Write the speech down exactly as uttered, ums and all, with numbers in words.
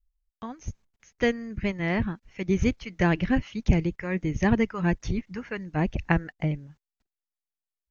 Hans Steinbrenner fait des études d'art graphique à l'école des arts décoratifs d'Offenbach am Main.